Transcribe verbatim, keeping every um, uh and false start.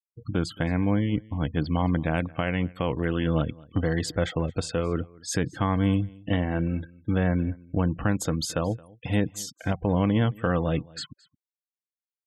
with his family, like his mom and dad fighting felt really like a very special episode, sitcom-y. And then when Prince himself hits Apollonia for like